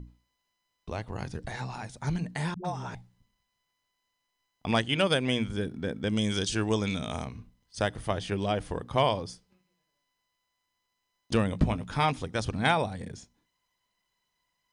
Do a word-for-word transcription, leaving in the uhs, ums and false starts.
Black Rise, they're allies. I'm an ally. I'm like, you know that means that that, that means that you're willing to um, sacrifice your life for a cause during a point of conflict. That's what an ally is.